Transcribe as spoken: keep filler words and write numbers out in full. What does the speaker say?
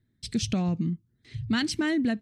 gestorben. Manchmal bleibt